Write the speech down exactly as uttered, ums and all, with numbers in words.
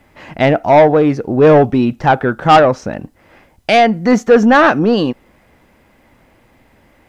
and always will be Tucker Carlson. And this does not mean